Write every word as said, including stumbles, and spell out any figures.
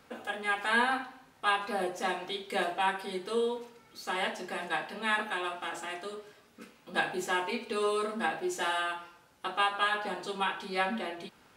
Ternyata pada jam tiga pagi itu saya juga nggak dengar kalau Pak saya itu nggak bisa tidur, nggak bisa apa-apa dan cuma diam dan diam.